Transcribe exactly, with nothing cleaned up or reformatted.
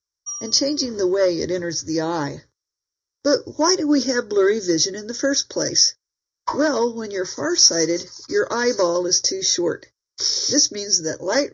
and changing the way it enters the eye. But why do we have blurry vision in the first place? Well, when you're farsighted, your eyeball is too short. This means that light